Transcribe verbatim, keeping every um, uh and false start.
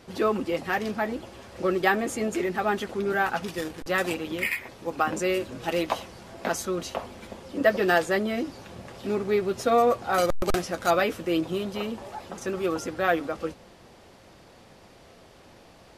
byo mu gihe ntari mpari ngo ndyame sinzire ntabanje kunyura aho ibyo bintu byabereye ngo banze mparebye asuri indabyo nazanye n'urwibutso abarwanashyaka ba F D inkingi ndetse n'ubuyobozi bwayo bwa